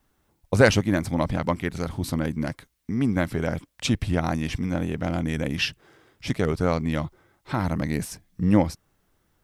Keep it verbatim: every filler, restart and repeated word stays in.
Az első kilenc hónapjában kétezer-huszonegynek mindenféle chip hiány és minden egyéb ellenére is sikerült eladnia három egész nyolc